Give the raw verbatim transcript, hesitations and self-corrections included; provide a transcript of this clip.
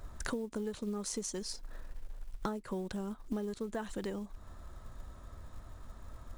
called the little Narcissus. I called her my little daffodil.